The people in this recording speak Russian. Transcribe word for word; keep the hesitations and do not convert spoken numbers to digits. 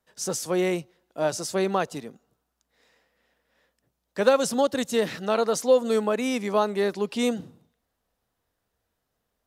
со своей, со своей матерью. Когда вы смотрите на родословную Марии в Евангелии от Луки,